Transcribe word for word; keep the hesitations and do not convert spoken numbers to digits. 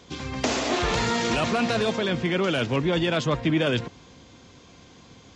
La planta de Opel en Figueruelas volvió ayer a su actividad.